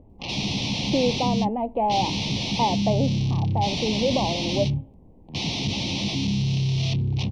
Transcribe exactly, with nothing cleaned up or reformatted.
คือตอนนั้นนะแกแอบไปหาแฟนจริงไม่บอกเลยเว้ย